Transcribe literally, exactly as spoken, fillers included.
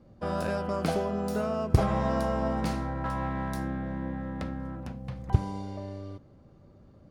Er war wunderbar.